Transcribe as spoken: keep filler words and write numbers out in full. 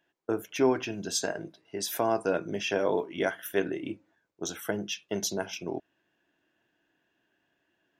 Of Georgian descent, his father Michel Iachvili was a French international.